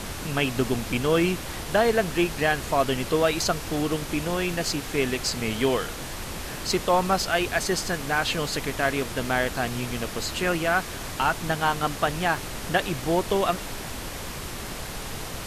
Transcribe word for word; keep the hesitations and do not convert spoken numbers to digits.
May dugong Pinoy dahil ang great-grandfather nito ay isang purong Pinoy na si Felix Mayor. Si Thomas ay Assistant National Secretary of the Maritime Union of Australia at nangangampanya na iboto ang